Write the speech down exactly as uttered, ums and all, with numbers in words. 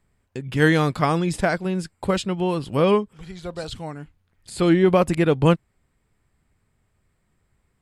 Garyon Conley's tackling is questionable as well. But he's their best corner. So you're about to get a bunch